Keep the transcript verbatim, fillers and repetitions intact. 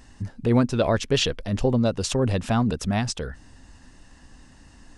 They went to the archbishop and told him that the sword had found its master.